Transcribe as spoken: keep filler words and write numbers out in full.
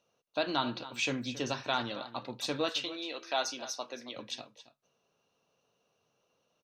Fernand ovšem dítě zachránil a po převlečení odchází na svatební obřad.